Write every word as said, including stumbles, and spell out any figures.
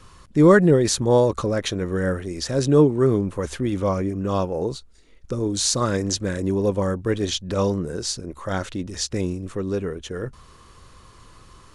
The ordinary small collection of rarities has no room for three-volume novels, those signs manual of our British dullness and crafty disdain for literature.